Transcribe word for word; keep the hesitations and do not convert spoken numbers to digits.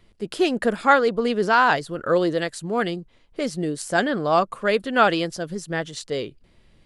The king could hardly believe his eyes when early the next morning his new son-in-law craved an audience of His Majesty.